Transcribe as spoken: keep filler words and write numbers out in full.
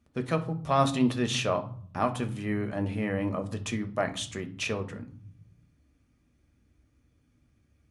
The couple passed into this shop, out of view and hearing of the two backstreet children.